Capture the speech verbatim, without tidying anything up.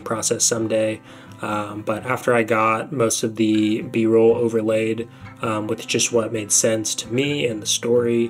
process someday. Um, but after I got most of the B-roll overlaid um, with just what made sense to me and the story,